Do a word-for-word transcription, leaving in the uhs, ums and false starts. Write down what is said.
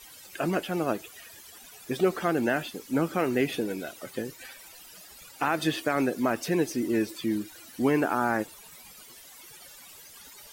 I'm not trying to like, there's no condemnation, no condemnation in that, okay? I've just found that my tendency is to, when I